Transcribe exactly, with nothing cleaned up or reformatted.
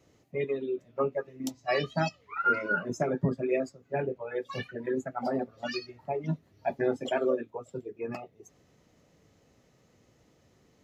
en el rol que ha tenido Saesa, eh, esa responsabilidad social de poder sostener esta campaña por más de diez años, haciéndose cargo del costo que tiene.